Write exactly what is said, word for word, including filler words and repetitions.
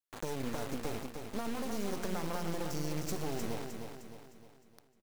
ഉണ്ടാക്കി തരും. നമ്മുടെ ജീവിതത്തിൽ നമ്മൾ അങ്ങനെ ജീവിച്ചു പോകുമ്പോൾ